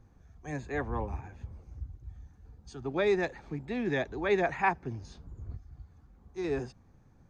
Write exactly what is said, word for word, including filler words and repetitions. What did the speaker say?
man is ever alive. So the way that we do that, the way that happens is